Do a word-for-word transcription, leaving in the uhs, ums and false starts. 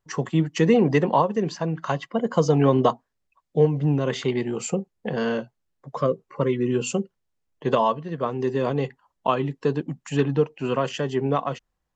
Çok iyi bütçe değil mi? Dedim abi, dedim sen kaç para kazanıyorsun da on bin lira şey veriyorsun. Ee, bu ka- parayı veriyorsun. Dedi abi, dedi ben dedi hani aylık dedi üç yüz elli dört yüz lira aşağı cebimde